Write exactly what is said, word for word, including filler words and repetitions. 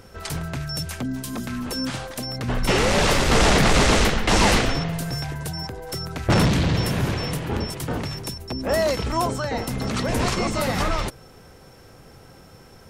Эй, трузы! Выходите!